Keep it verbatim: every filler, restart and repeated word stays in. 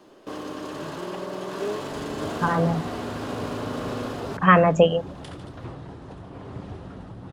खाना खाना चाहिए।